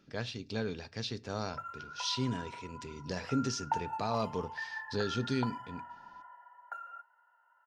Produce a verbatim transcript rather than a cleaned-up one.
calle, y claro, y la calle estaba pero llena de gente. La gente se trepaba por... O sea, yo estoy en... en